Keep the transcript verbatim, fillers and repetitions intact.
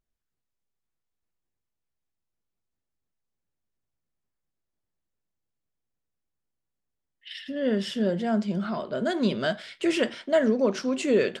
是是，这样挺好的。那你们就是那如果出去